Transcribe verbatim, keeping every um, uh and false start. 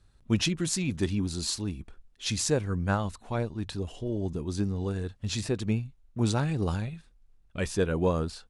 When she perceived that he was asleep, she set her mouth quietly to the hole that was in the lid, and she said to me, "Was I alive?" I said I was.